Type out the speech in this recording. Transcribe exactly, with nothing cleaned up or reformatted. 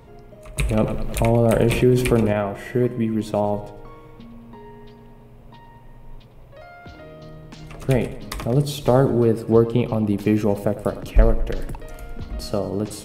Yep, all our issues for now should be resolved. Great. Now let's start with working on the visual effect for our character. So let's